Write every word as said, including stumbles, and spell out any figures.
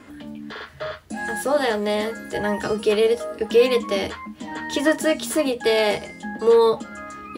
あ、そうだよねってなんか受け入れ受け入れて、傷つきすぎてもう